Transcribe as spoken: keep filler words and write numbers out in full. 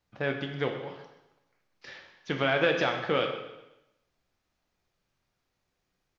他就盯着我，就本来在讲课，